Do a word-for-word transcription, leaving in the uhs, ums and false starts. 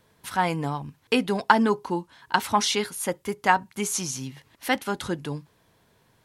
frein énorme. Aidons Anoko à franchir cette étape décisive. Faites votre don.